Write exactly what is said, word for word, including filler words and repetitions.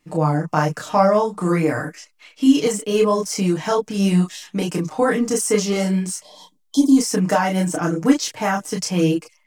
Jaguar by Carl Greer. He is able to help you make important decisions, give you some guidance on which path to take,